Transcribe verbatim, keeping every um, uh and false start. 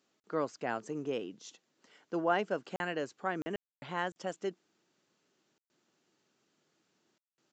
Girl Scouts engaged. The wife of Canada's Prime Minister has tested